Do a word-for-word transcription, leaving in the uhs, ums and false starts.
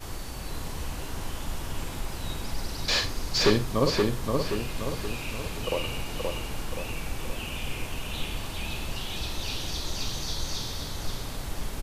Sí, no, sí, no, sí, no, sí, no. Bueno, bueno, bueno.